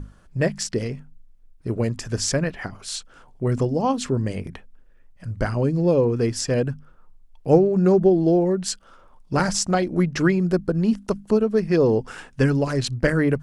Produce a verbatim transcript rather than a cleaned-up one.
Next day, they went to the Senate house, where the laws were made, and bowing low, they said, "O noble lords, last night we dreamed that beneath the foot of a hill there lies buried a